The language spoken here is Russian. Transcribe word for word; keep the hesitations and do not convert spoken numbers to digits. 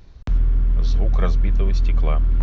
звук разбитого стекла